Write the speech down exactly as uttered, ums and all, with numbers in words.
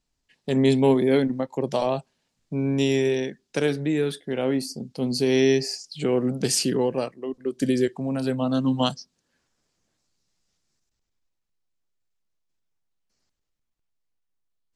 el mismo video y no me acordaba ni de tres videos que hubiera visto. Entonces yo decidí borrarlo, lo utilicé como una semana nomás.